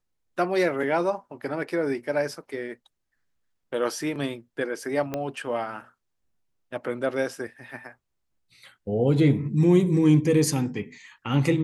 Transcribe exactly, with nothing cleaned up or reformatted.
está muy arraigado, aunque no me quiero dedicar a eso, que, pero sí me interesaría mucho a, a aprender de ese. Oye, muy, muy interesante. Ángel,